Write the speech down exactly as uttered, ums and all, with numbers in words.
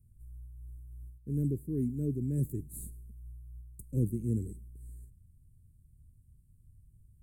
And number three, know the methods of the enemy.